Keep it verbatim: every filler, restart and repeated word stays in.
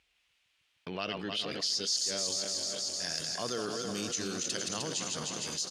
A lot of groups like Cisco and other major technology companies